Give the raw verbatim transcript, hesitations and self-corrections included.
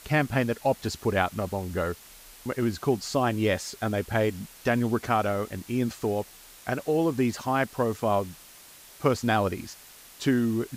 campaign that Optus put out not long ago. It was called Sign Yes, and they paid Daniel Ricciardo and Ian Thorpe and all of these high-profile personalities to